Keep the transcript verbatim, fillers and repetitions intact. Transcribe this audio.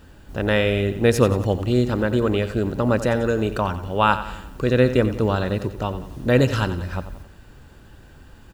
แต่ในในส่วนของผมที่ทำหน้าที่วันนี้คือมันต้องมาแจ้งเรื่องนี้ก่อนเพราะว่าเพื่อจะได้เตรียมตัวอะไรได้ถูกต้องได้ได้ทันนะครับ